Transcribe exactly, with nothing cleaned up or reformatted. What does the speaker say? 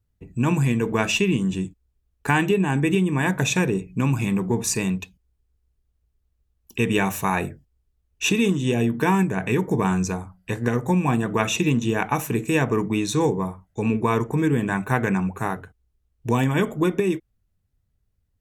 n'omuhendo gwa shiringi kandi enamba eri enyuma y'akashare n'omuhendo gw'obusente. Ebyafaayo. Shiringi ya Uganda ey'okubanza ekagaruka omu mwanya gwa shiringi ya Afrika eya burugwizooba omu gwa rukumi rwenda nkaaga na mukaaga. Bwanyuma y'okugwa ebbeeyi